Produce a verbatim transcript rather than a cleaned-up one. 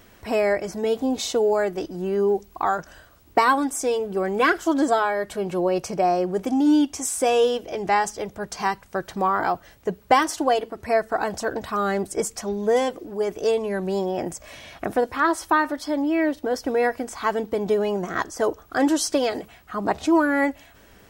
pair is making sure that you are balancing your natural desire to enjoy today with the need to save, invest, and protect for tomorrow. The best way to prepare for uncertain times is to live within your means. And for the past five or ten years, most Americans haven't been doing that. So understand how much you earn,